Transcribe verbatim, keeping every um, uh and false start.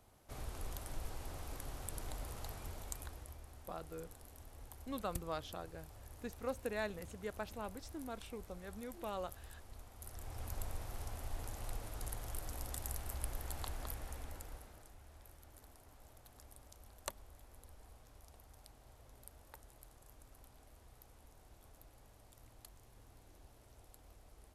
Падаю. Ну, там два шага. То есть просто реально, если бы я пошла обычным маршрутом, я бы не упала.